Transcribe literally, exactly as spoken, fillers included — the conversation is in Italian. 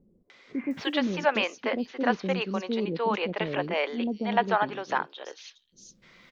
Successivamente si trasferì con i genitori e tre fratelli nella zona di Los Angeles.